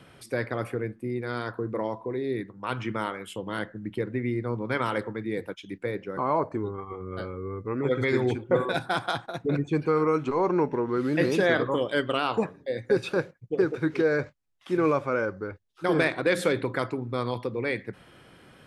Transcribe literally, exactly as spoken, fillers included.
Bistecca alla fiorentina con i broccoli, non mangi male, insomma, ecco, un bicchiere di vino non è male come dieta, c'è di peggio. Ecco. Ah, ottimo, eh, probabilmente spendi cento, spendi cento euro al giorno, probabilmente. Eh certo, però... è bravo. Eh. Cioè, perché chi non la farebbe? No, beh, adesso hai toccato una nota dolente.